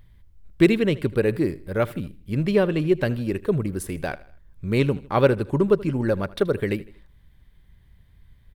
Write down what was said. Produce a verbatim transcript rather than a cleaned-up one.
பிரிவினைக்குப் பிறகு, ரஃபி இந்தியாவிலேயே தங்கியிருக்க முடிவு செய்தார், மேலும் அவரது குடும்பத்தில் உள்ள மற்றவர்களை.